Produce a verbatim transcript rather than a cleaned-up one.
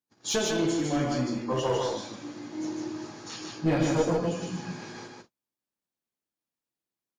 Сейчас вы снимаете, пожалуйста. Нет, что-то